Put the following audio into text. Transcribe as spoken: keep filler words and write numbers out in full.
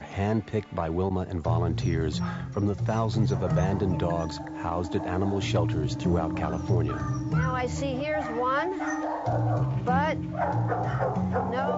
handpicked by Wilma and volunteers from the thousands of abandoned dogs housed at animal shelters throughout California. Now I see here's one, but no